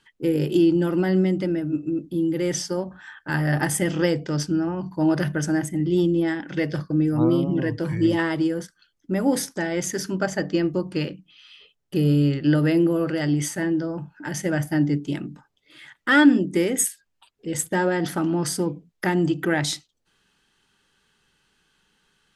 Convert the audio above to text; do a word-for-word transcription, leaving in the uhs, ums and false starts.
eh, y normalmente me m- ingreso a, a hacer retos, ¿no? Con otras personas en línea, retos conmigo mismo, Ah, ok. retos diarios. Me gusta, ese es un pasatiempo que, que lo vengo realizando hace bastante tiempo. Antes estaba el famoso Candy Crush.